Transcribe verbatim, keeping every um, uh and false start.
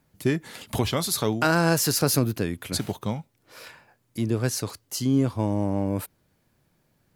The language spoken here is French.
Le prochain, ce sera où ? Ah, ce sera sans doute à Uccle. C'est pour quand ? Il devrait sortir en